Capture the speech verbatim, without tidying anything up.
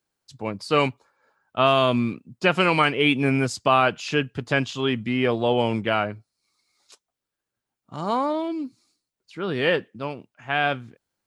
points. So um, definitely don't mind Ayton in this spot. Should potentially be a low-owned guy. Um, that's really it. Don't have